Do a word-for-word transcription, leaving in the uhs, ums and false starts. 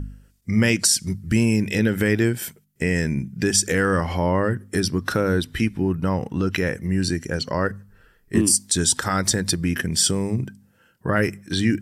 makes being innovative in this era hard is because people don't look at music as art. It's mm. just content to be consumed, right? You